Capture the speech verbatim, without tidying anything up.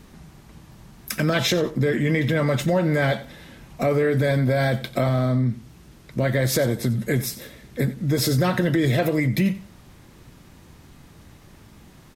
I'm not sure that you need to know much more than that, other than that, um, like I said, it's a, it's it, this is not going to be heavily deep